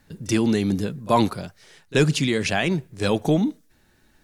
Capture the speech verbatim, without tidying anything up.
deelnemende banken. Leuk dat jullie er zijn. Welkom.